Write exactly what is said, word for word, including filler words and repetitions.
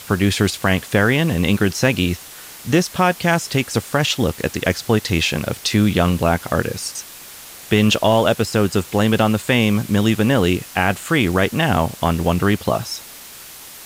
producers Frank Farian and Ingrid Segeith, this podcast takes a fresh look at the exploitation of two young black artists. Binge all episodes of Blame It on the Fame, Milli Vanilli, ad-free right now on Wondery Plus.